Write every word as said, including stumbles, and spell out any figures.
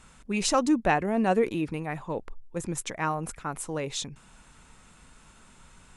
"We shall do better another evening, I hope," was Mister Allen's consolation.